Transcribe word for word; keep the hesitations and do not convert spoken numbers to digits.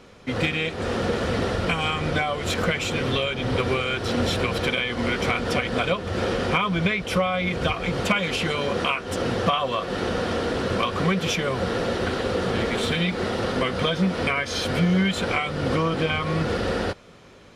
We did it, and now it's a question of learning the words and stuff today. We're going to try and tighten that up, and we may try that entire show at Bauer. Welcome winter show. You can see, quite pleasant, nice views and good um,